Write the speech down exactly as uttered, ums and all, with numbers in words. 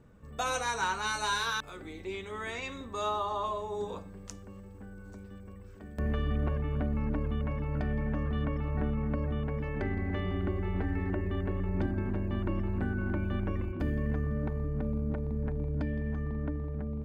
Ba-da-da-da-da, reading a rainbow.